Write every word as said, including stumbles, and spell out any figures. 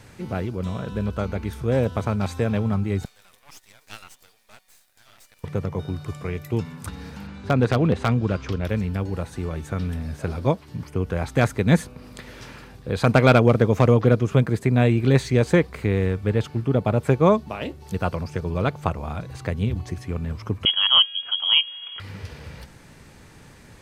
bai, bueno, denota dakizue, pasan astean egun handia izan dela Donostian, galazko egun bat, urteetako kultur proiektu, zan dezagun, esanguratsuenaren inaugurazioa izan zelako, uste dute, asteazkenez. Santa Clara Uharteko faro aukeratu zuen Cristina Iglesiasek e, bere eskultura paratzeko, bai. Eta Donostiako udalak faroa eskaini utzi zion eskultura.